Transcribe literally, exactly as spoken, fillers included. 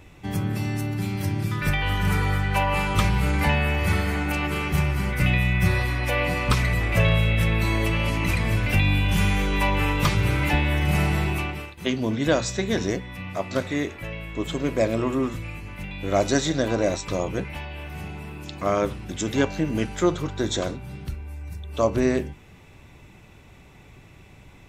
এই মন্দিরে আসতে গেলে আপনাকে প্রথমে বেঙ্গালুরুর রাজাজি নগরে আসতে হবে, আর যদি আপনি মেট্রো ধরতে চান তবে